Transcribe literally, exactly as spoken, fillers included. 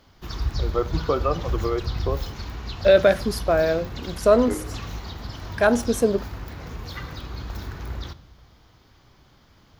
Bei Fußball dann oder bei welchem Sport? Äh, bei Fußball. Und sonst okay. ganz bisschen